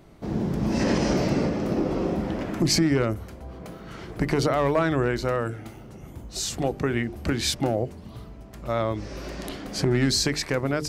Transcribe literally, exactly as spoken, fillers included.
We see, uh, because our line arrays are small, pretty, pretty small, um, so we use six cabinets.